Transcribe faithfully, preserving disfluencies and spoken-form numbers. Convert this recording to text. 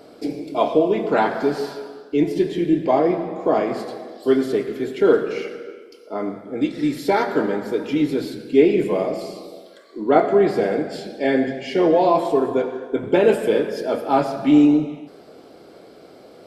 a holy practice instituted by Christ for the sake of his church. Um, and the, these sacraments that Jesus gave us represent and show off sort of the, the benefits of us being